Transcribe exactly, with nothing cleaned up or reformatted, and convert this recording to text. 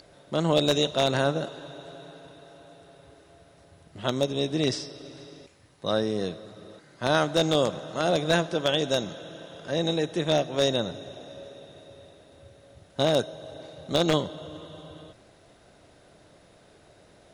من هو الذي قال هذا؟ محمد بن إدريس. طيب ها عبد النور، ما لك ذهبت بعيدا، أين الاتفاق بيننا؟ هات من هو؟